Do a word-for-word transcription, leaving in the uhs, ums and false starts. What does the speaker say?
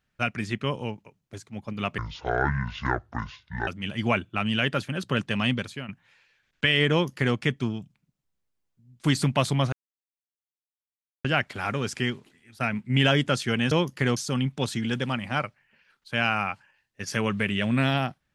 Al principio, o, pues como cuando la pensaba y decía, pues... La... Las mil, igual, las mil habitaciones por el tema de inversión. Pero creo que tú fuiste un paso más allá. Claro, es que, o sea, mil habitaciones creo que son imposibles de manejar. O sea, se volvería una...